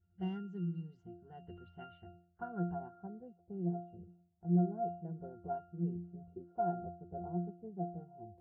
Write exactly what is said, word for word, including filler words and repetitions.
Bands of music led the procession, followed by a hundred state ushers and the like number of black mutes in two files with their officers at their head.